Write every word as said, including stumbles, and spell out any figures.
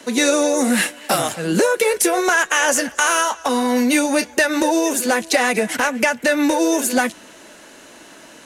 You uh, look into my eyes and I'll own you with them moves like Jagger. I've got them moves like